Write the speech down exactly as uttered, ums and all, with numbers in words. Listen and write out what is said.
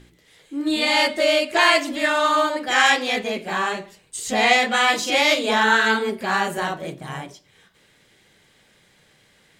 Nie tykać Wionka, nie tykać, trzeba się Janka zapytać.